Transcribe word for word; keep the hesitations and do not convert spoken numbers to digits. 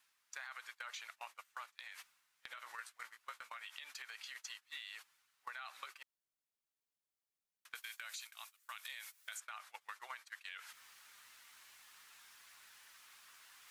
to have a deduction on the front end. In other words, when we put the money into the Q T P, we're not looking at the deduction on the front end. That's not what we're going to get.